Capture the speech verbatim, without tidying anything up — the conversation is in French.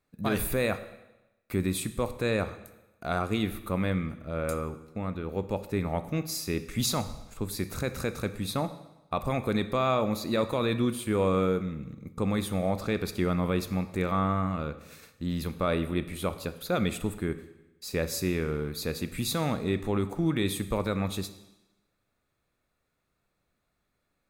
de ouais. faire que des supporters arrivent quand même euh, au point de reporter une rencontre, c'est puissant. Je trouve que c'est très très très puissant. Après, on connaît pas, il y a encore des doutes sur euh, comment ils sont rentrés parce qu'il y a eu un envahissement de terrain, euh, ils ont pas, ils voulaient plus sortir, tout ça, mais je trouve que c'est assez, euh, c'est assez puissant. Et pour le coup, les supporters de Manchester